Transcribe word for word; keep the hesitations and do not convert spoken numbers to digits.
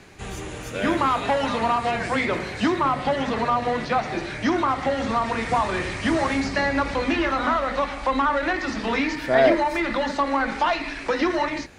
You my opposer when I want freedom. You my opposer when I want justice. You my opposer when I want equality. You won't even stand up for me in America for my religious beliefs. Facts. And you want me to go somewhere and fight, but you won't even...